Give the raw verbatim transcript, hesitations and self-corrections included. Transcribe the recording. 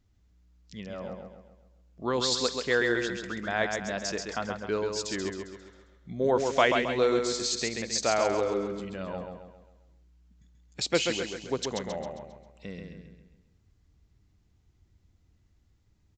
you know, real slick carriers and three mags, and that's it. Kind of builds to more fighting loads, sustainment style loads, you know, especially with what's going on in